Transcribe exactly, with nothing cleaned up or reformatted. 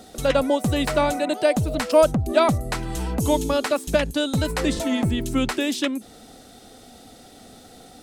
Leider muss ich sagen, deine Texte sind Schrott, ja. Guck mal, das Battle ist nicht easy für dich im